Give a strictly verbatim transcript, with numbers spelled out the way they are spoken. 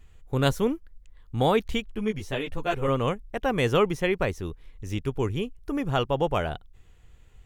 শুনাচোন, মই ঠিক তুমি বিচাৰি থকা ধৰণৰ এটা মেজৰ বিচাৰি পাইছোঁ যিটো পঢ়ি তুমি ভাল পাব পাৰা।